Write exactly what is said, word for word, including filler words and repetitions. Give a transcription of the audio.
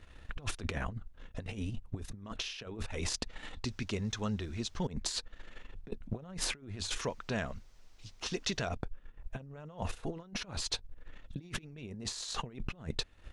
doffed the gown, and he, with much show of haste, did begin to undo his points. But when I threw his frock down, he clipped it up and ran off all untrussed, leaving me in this sorry plight.